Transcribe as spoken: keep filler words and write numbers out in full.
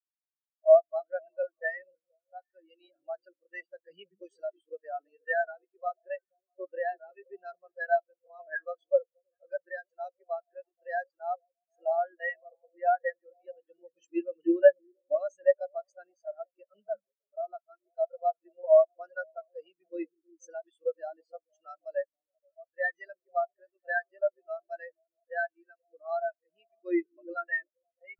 और बागरा नंगल डैम तक यानी हिमाचल प्रदेश तक कहीं भी कोई सैलाबी सूरत हाल नहीं है। दरिया रावी की बात करें तो दरिया रावी भी नॉर्मल बह रहा है अपने तमाम हेडवर्क्स पर। अगर दरिया चनाब की बात करें तो दरिया चनाब सलाल डैम और बगियार डैम जो इंडिया में जम्मू कश्मीर में मौजूद है, वहाँ से लेकर पाकिस्तानी सरहद के अंदर राला खान की कादराबाद लिमो और पंजनत तक कहीं भी कोई सैलाबी सूरत हाल सब कुछ नॉर्मल है। और दरिया झेलम की बात करें तो दरिया झेलम भी नॉर्मल है। दरिया नीलम कुल्हार कहीं भी कोई मंगला डैम कहीं